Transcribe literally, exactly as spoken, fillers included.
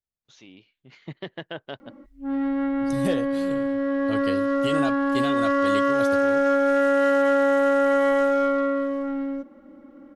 Sí. Ok. ¿Tiene una, tiene alguna película este juego?